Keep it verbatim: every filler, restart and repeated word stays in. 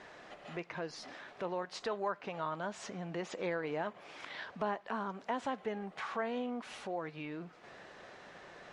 because the Lord's still working on us in this area. But um, as I've been praying for you,